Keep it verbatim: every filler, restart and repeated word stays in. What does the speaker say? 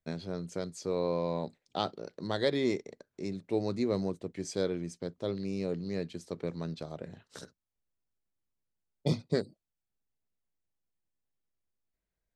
Nel sen senso ah, uhm, magari il tuo motivo è molto più serio rispetto al mio, il mio è giusto per mangiare.